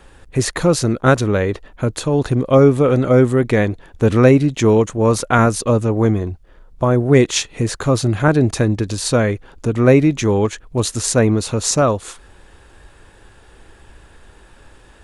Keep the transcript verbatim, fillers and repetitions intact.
His cousin Adelaide had told him over and over again that Lady George was as other women, by which his cousin had intended to say that Lady George was the same as herself.